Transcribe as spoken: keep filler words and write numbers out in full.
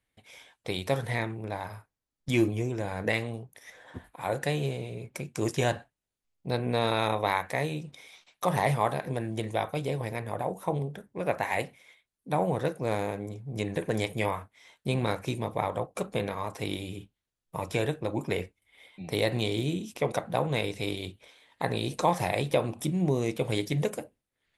Thì Tottenham là dường như là đang ở cái cái cửa trên, nên ờ, và cái có thể họ đã mình nhìn vào cái giải Hoàng Anh họ đấu không rất, rất là tệ, đấu mà rất là nhìn rất là nhạt nhòa, nhưng mà khi mà vào đấu cúp này nọ thì họ chơi rất là quyết liệt. Ừ. Thì anh nghĩ trong cặp đấu này thì anh nghĩ có thể trong chín mươi trong thời gian chính thức á,